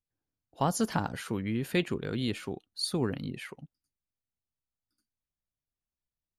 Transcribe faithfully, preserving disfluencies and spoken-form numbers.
华兹塔属于非主流艺术、素人艺术。